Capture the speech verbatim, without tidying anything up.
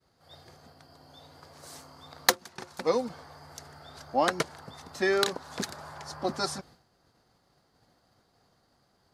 Boom. One, two, split this in